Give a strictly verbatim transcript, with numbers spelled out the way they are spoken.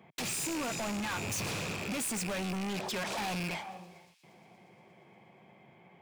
A sewer or not, this is where you meet your end.